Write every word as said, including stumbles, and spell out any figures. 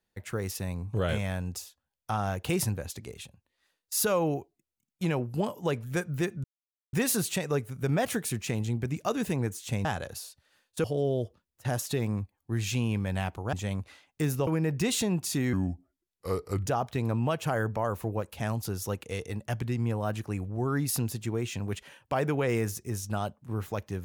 tracing right. and uh, case investigation. So, you know, one, like the, the, this is cha- like the metrics are changing, but the other thing that's changed status. So the whole testing regime and apparatus is the, in addition to uh, adopting a much higher bar for what counts as like a, an epidemiologically worrisome situation, which by the way, is, is not reflective